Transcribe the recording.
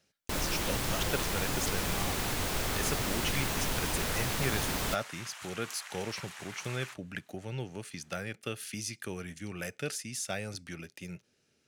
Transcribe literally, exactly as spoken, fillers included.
Защо това ще разберете след малко. Те са получили безпрецедентни резултати според скорошно проучване, публикувано в изданията Physical Review Letters и Science Bulletin.